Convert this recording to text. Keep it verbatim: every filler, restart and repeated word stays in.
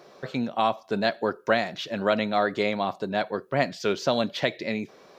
working off the network branch and running our game off the network branch. So if someone checked any